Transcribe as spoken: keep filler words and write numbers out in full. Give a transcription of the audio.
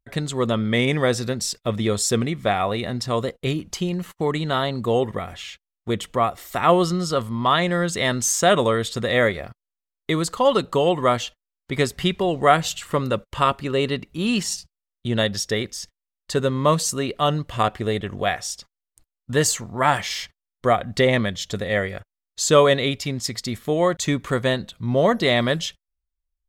Americans were the main residents of the Yosemite Valley until the eighteen forty-nine gold rush, which brought thousands of miners and settlers to the area. It was called a gold rush because people rushed from the populated East United States to the mostly unpopulated West. This rush brought damage to the area. So in eighteen sixty-four, to prevent more damage,